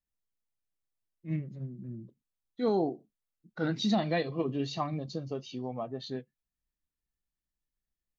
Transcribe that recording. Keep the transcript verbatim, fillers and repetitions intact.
嗯嗯嗯，就可能机场应该也会有就是相应的政策提供吧，就是